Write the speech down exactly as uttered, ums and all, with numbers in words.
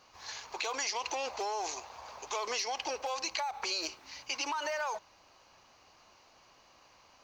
Porque eu me junto com o povo. Porque eu me junto com o povo de Capim. E de maneira